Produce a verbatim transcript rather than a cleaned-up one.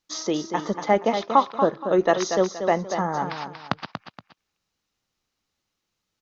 at y tegell copr oedd ar silff ben tân.